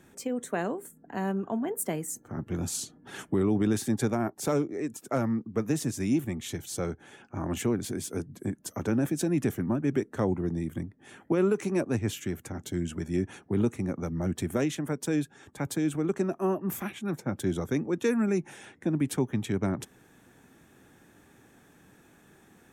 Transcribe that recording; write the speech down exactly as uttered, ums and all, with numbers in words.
till twelve um, on Wednesdays. Fabulous. We'll all be listening to that. So it's, um, but this is the evening shift, so I'm sure it's, it's, a, it's, I don't know if it's any different. It might be a bit colder in the evening. We're looking at the history of tattoos with you. We're looking at the motivation for tattoos. Tattoos. We're looking at art and fashion of tattoos, I think. We're generally going to be talking to you about